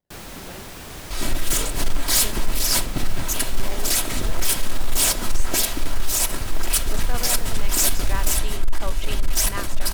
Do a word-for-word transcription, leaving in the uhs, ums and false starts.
Let's go over to the next strategy, coaching, mastermind.